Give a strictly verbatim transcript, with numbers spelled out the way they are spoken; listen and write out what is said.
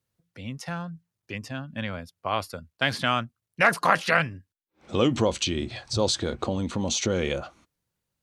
Beantown? Beantown? Anyways, Boston. Thanks, John. Next question. Hello, Prof G. It's Oscar calling from Australia.